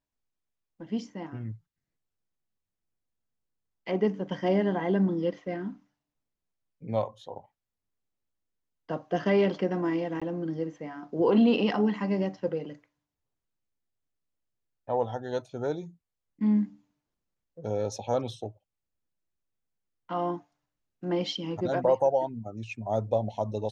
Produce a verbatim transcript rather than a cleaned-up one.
مفيش ساعة. مم. قادر تتخيل العالم من غير ساعة؟ لا بصراحة. طب تخيل كده معايا العالم من غير ساعة، وقول لي ايه أول حاجة جت في بالك. أول حاجة جت في بالي مم. آه، صحيان الصبح. اه، ماشي، هنام هتبقى بقى، بهدى. طبعا ماليش ميعاد بقى محدد